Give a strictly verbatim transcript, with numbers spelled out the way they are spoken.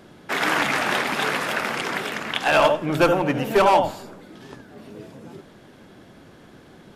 Alors, nous avons des différences